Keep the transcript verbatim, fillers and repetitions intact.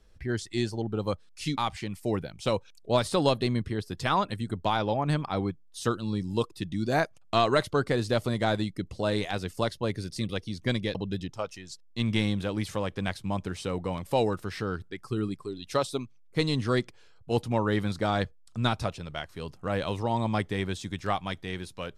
Pierce is a little bit of a cute option for them. So while I still love Dameon Pierce, the talent, if you could buy low on him, I would certainly look to do that. Uh, Rex Burkhead is definitely a guy that you could play as a flex play because it seems like he's going to get double-digit touches in games, at least for like the next month or so going forward for sure. They clearly, clearly trust him. Kenyon Drake, Baltimore Ravens guy. I'm not touching the backfield, right? I was wrong on Mike Davis. You could drop Mike Davis, but